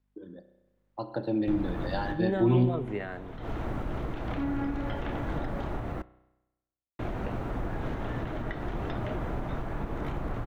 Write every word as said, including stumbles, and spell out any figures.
Öyle. Hakikaten benim de öyle yani ve İnanılmaz bunun... yani.